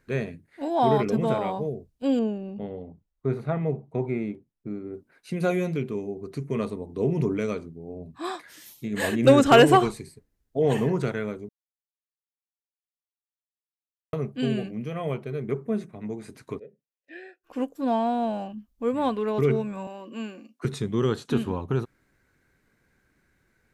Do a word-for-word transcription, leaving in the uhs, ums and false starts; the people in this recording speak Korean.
네. 우와 노래를 너무 대박. 잘하고 음. 어 그래서 사람 거기 그 심사위원들도 그 듣고 나서 막 너무 놀래 가지고 이게 막 너무 있는 그런 걸 볼 잘해서? 수 있어요. 어 너무 잘해 가지고 나는 그거 막 음. 운전하고 갈 때는 몇 번씩 반복해서 듣거든. 그렇구나. 얼마나 음. 노래가 그럴 좋으면. 음. 그치. 노래가 진짜 음. 좋아. 그래서